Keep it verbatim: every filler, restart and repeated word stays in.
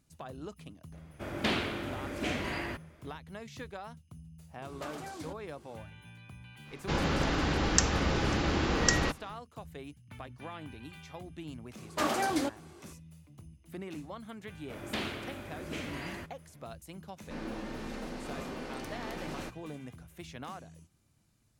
by looking at them. That's it. Black no sugar. Hello, Sawyer boy. It's also style coffee by grinding each whole bean with his hands. For nearly one hundred years, Tenko has been the experts in coffee. So out there, they might call him the Coffeetionado.